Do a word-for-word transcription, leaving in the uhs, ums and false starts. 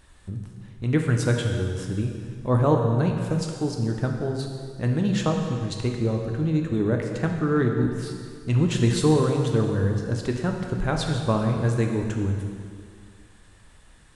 In different sections of the city are held night festivals near temples, and many shopkeepers take the opportunity to erect temporary booths, in which they so arrange their wares as to tempt the passers-by as they go to and